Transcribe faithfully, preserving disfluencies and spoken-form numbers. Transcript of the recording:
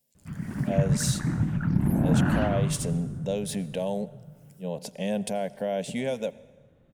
as as Christ, and those who don't, you know, it's Antichrist. You have that